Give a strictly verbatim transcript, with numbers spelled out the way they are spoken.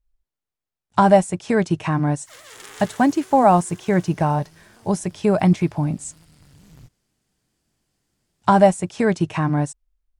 Are there security cameras, a twenty-four hour security guard, or secure entry points? Are there security cameras,